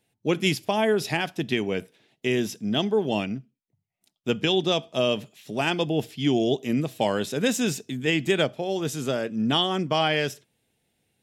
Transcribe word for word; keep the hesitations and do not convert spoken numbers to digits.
What these fires have to do with is, number one, the buildup of flammable fuel in the forest. And this is, they did a poll. This is a non-biased